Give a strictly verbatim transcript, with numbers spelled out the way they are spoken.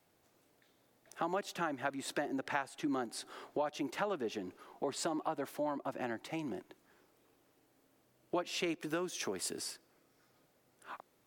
How much time have you spent in the past two months watching television or some other form of entertainment? What shaped those choices?